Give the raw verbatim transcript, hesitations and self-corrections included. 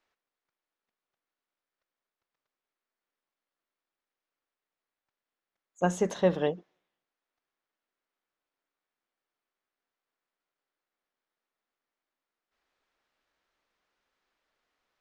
Ça, c'est très vrai.